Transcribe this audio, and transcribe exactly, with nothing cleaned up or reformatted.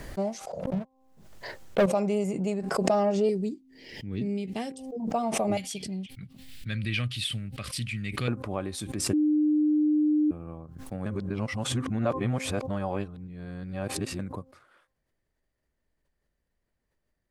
Non, je crois. Enfin, des, des copains G, oui. Oui. Mais pas, pas informatique. Non. Même des gens qui sont partis d'une école pour aller se spécialiser. Euh, quand il y a des gens chanceux, mon appelé, moi je sais, non, il y aurait une F C C N quoi.